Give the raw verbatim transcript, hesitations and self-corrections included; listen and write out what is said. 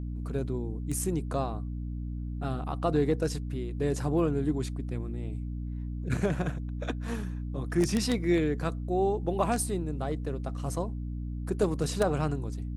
그래도 있으니까 아, 아까도 얘기했다시피 내 자본을 늘리고 싶기 때문에 어, 그 지식을 갖고 뭔가 할 수 있는 나이대로 딱 가서 그때부터 시작을 하는 거지.